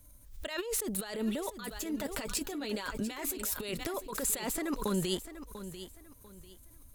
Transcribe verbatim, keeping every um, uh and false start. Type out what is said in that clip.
ప్రవేశ ద్వారంలో అత్యంత ఖచ్చితమైన మ్యాజిక్ స్క్వేర్తో ఒక శాసనం ఉంది.